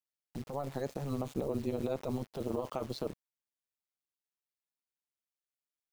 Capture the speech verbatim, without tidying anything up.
طبعا الحاجات اللي احنا قلناها في الأول دي لا تمت للواقع بصلة.